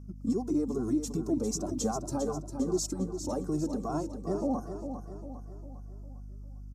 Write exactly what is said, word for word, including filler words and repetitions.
You'll be able to reach people based on job title, industry, likelihood to buy, and more.